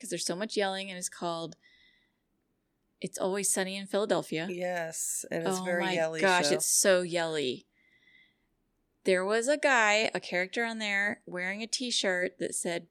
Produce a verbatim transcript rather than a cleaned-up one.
because there's so much yelling, and it's called It's Always Sunny in Philadelphia. Yes, and it's oh very yelly. Oh my gosh, show. It's so yelly. There was a guy, a character on there, wearing a t-shirt that said,